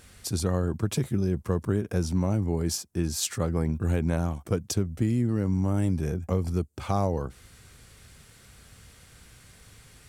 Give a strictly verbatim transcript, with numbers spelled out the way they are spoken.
are particularly appropriate as my voice is struggling right now. But to be reminded of the power